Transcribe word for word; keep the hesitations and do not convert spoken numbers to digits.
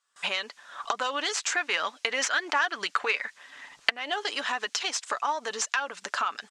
hand, although it is trivial, it is undoubtedly queer, and I know that you have a taste for all that is out of the common.